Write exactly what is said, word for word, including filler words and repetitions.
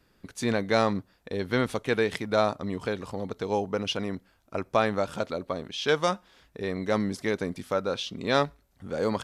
קצין אג"ם ומפקד היחידה המיוחדת לחומה בטרור בין השנים אלפיים ואחת ל-אלפיים ושבע, גם במסגרת האינתיפאדה השנייה, והיום